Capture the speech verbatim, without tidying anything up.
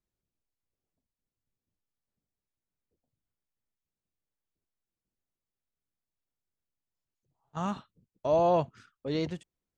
Ah, oh, oh ya itu